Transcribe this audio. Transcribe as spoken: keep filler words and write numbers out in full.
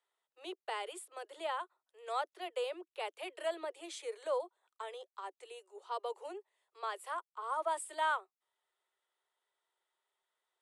मी पॅरिसमधल्या नॉत्र डेम कॅथेड्रलमध्ये शिरलो आणि आतली गुहा बघून माझा आ वासला.